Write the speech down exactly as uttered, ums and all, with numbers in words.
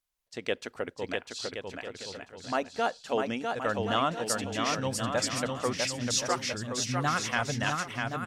to get to critical mass. To critical mass. My gut told me that our non-institutional investment approach and structure does not have enough